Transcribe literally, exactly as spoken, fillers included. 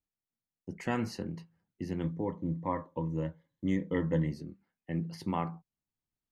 The Transcend is an important part of the New Urbanism and Smart